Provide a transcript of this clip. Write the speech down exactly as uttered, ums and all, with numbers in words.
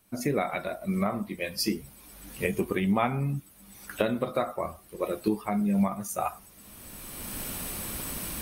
Pancasila ada enam dimensi, yaitu beriman dan bertakwa kepada Tuhan Yang Maha Esa.